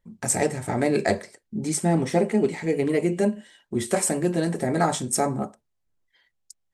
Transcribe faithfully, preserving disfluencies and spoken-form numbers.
اساعدها في اعمال الاكل، دي اسمها مشاركه، ودي حاجه جميله جدا، ويستحسن جدا ان انت تعملها عشان تساعد مراتك.